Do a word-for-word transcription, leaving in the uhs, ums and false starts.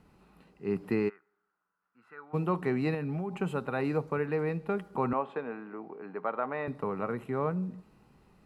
Este, y segundo, que vienen muchos atraídos por el evento y conocen el, el departamento o la región